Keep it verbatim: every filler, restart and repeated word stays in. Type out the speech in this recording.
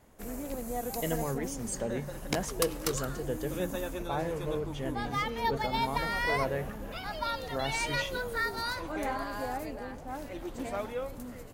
In a more recent study, Nesbitt presented a different phylogeny with a monophyletic Brassucci.